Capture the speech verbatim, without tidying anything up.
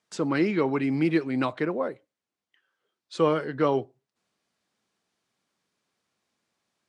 So my ego would immediately knock it away. So I go,